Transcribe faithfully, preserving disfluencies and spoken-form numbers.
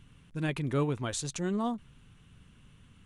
Then I can go with my sister-in-law?